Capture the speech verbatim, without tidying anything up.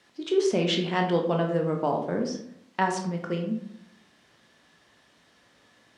"Did you say she handled one of the revolvers?" asked McLean.